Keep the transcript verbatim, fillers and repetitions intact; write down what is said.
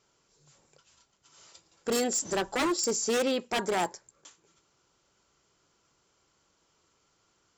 принц дракон все серии подряд